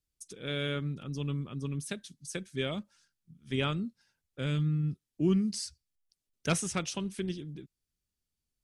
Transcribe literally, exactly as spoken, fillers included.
ähm, an so einem, an so einem Set, Set wär, wären. Ähm, und das ist halt schon, finde ich,